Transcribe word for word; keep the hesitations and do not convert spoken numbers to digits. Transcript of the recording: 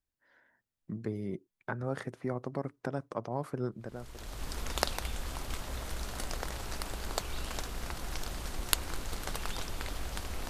ب... انا واخد فيه يعتبر تلات اضعاف ال- ده اللي أنا كنت-